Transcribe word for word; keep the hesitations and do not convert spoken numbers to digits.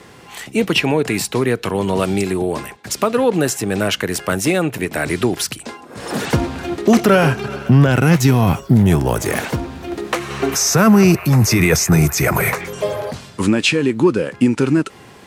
И почему эта история тронула миллионы? С подробностями наш корреспондент Виталий Дубский. Утро на радио «Мелодия». Самые интересные темы. В начале года интернет